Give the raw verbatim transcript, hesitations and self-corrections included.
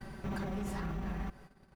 ครั้งที่สามค่ะ